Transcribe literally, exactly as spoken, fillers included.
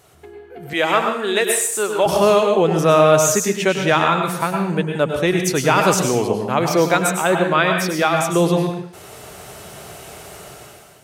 Wir haben letzte Woche unser City Church Jahr angefangen mit einer Predigt zur Jahreslosung. Da habe ich so ganz allgemein zur Jahreslosung